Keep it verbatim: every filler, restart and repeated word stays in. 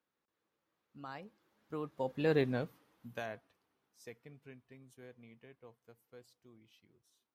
"My" proved popular enough that second printings were needed of the first two issues.